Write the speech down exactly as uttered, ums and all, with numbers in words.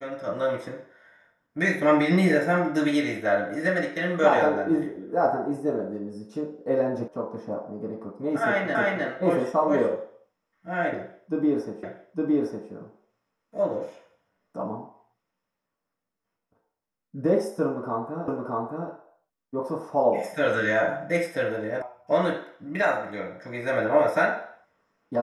tanıdığım için büyük ihtimal birini izlesem The Bear'ı izlerdim. İzlemediklerim böyle yönlendirdim. Iz, zaten izlemediğimiz için eğlenecek, çok da şey yapmaya gerek yok. Neyse. Aynen aynen. Neyse sallıyorum. Aynen. The Bear seçiyorum. The Bear seçiyorum. Olur. Tamam. Dexter mı kanka? mı kanka? Yoksa Fall? Dexter'dır ya. Dexter'dır ya. Onu biraz biliyorum. Çok izlemedim ama sen? Ya